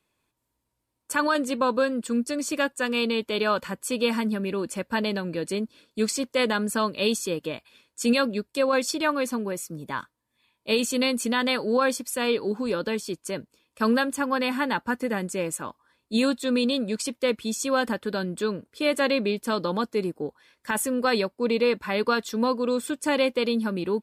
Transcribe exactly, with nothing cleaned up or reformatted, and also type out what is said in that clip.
창원지법은 중증 시각장애인을 때려 다치게 한 혐의로 재판에 넘겨진 육십 대 남성 A씨에게 징역 육 개월 실형을 선고했습니다. A씨는 지난해 오월 십사일 오후 여덟 시쯤 경남 창원의 한 아파트 단지에서 이웃 주민인 육십 대 B씨와 다투던 중 피해자를 밀쳐 넘어뜨리고 가슴과 옆구리를 발과 주먹으로 수차례 때린 혐의로